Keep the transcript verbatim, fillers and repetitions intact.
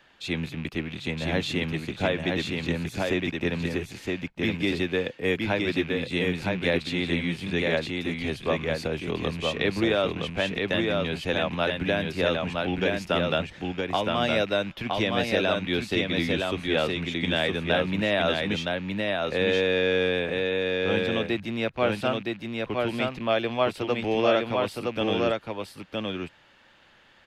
şeyimizin bitebileceğini, her şeyimizi kaybedebileceğimizi, sevdiklerimizi, sevdiklerimizi bir gecede e, kaybedebileceğimizin gerçeğiyle yüz yüze geldiği Kezban mesajı yollamış. Ebru yazmış, Pendik'ten dinliyor, selamlar. Bülent yazmış, Bulgaristan'dan. Almanya'dan Türkiye'me selam diyor sevgili Yusuf yazmış, günaydınlar. Mine yazmış, Mine yazmış. Önce o dediğini yaparsan, o dediğini yaparsan kurtulma ihtimalin varsa da boğularak havasızlıktan, boğularak havasızlıktan ölürüz.